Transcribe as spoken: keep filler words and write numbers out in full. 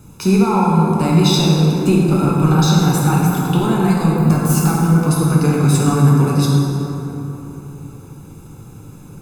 Kivao da je više tip ponašanja starih struktura nego da se tako mogu postupati oni koji su novi na političkom